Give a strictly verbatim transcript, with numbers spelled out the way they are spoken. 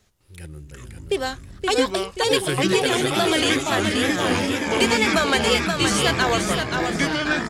Ganun ba yun? Diba? Ayun, tayo nagmamaliit pa. Hindi tayo nagmamaliit. This is not our fault.